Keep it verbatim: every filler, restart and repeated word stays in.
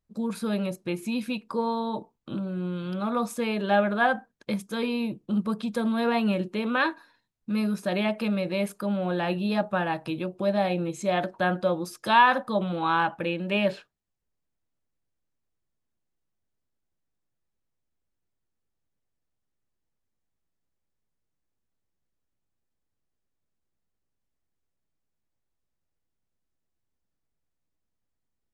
curso en específico, mm, no lo sé, la verdad estoy un poquito nueva en el tema. Me gustaría que me des como la guía para que yo pueda iniciar tanto a buscar como a aprender.